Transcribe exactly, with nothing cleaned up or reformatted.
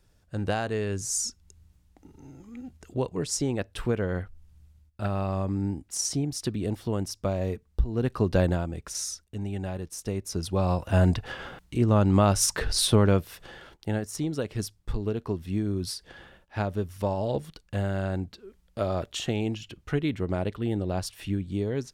And that is what we're seeing at Twitter um, seems to be influenced by political dynamics in the United States as well. And Elon Musk sort of, you know, it seems like his political views have evolved and uh, changed pretty dramatically in the last few years.